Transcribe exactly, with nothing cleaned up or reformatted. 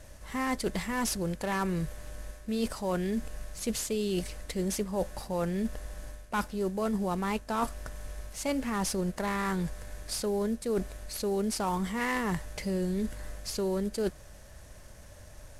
ห้าจุดห้าศูนย์ กรัมมีขน สิบสี่ถึงสิบหก ขนปักอยู่บนหัวไม้ก๊อกเส้นผ่าศูนย์กลาง ศูนย์จุดศูนย์สองห้า ถึง ศูนย์จุด